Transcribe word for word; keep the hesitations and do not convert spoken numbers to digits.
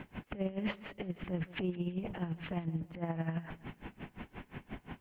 This is the V of Vendetta.